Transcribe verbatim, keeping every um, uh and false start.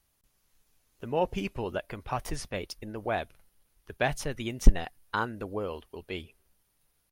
The more people that can participate in the web, the better the Internet and the world will be.